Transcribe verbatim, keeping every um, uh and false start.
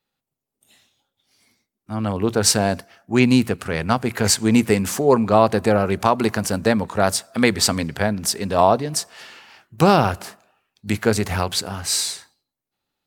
No, no, Luther said, we need a prayer, not because we need to inform God that there are Republicans and Democrats, and maybe some independents in the audience, but because it helps us.